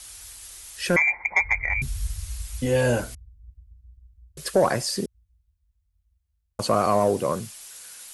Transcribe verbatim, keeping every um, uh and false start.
Show. Yeah. Twice. I was like, oh, hold on.